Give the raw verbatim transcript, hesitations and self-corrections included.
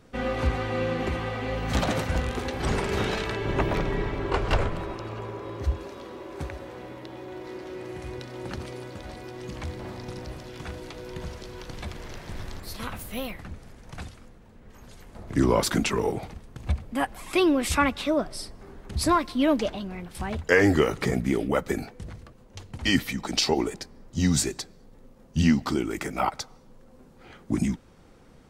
It's not fair. You lost control. That thing was trying to kill us. It's not like you don't get anger in a fight. Anger can be a weapon. If you control it, use it. You clearly cannot. When you